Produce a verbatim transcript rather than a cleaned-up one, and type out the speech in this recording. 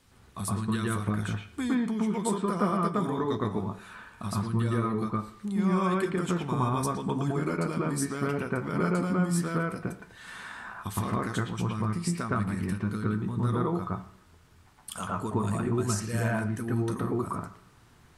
Azt mondja a farkas, mit pusboxoltál hát a borrókakoma? Azt mondja a róka, jaj, kedves komám, azt mondom, hogy veretlen viszvertet, veretlen viszvertet. A farkas most már tisztán megértett tőle, mit mond a róka. Akkor már jó messzire elvitte volt a rókát.